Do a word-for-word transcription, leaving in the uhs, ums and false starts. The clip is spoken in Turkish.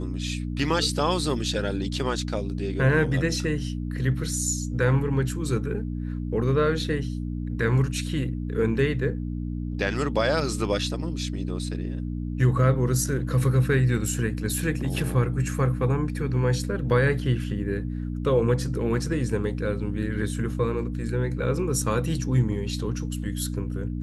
olmuş. Bir maç daha uzamış herhalde. İki maç kaldı diye gördüm Ha, bir de haberden. şey Clippers Denver maçı uzadı. Orada da şey Denver üç iki öndeydi. Denver bayağı hızlı başlamamış mıydı o seriye? Yok abi, orası kafa kafaya gidiyordu sürekli. Sürekli iki Oo. fark, üç fark falan bitiyordu maçlar. Bayağı keyifliydi. Hatta o maçı o maçı da izlemek lazım. Bir Resulü falan alıp izlemek lazım da saati hiç uymuyor işte. O çok büyük sıkıntı.